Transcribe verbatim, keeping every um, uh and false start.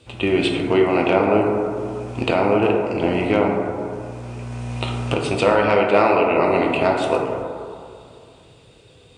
to do is pick what you want to download and download it, and there you go. But since I already have it downloaded, I'm going to cancel it.